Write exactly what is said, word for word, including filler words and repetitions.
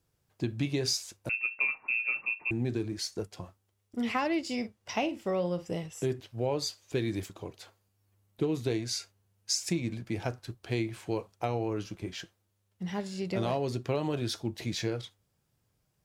the biggest in Middle East at that time. How did you pay for all of this? It was very difficult. Those days, still, we had to pay for our education. And how did you do and it? And I was a primary school teacher.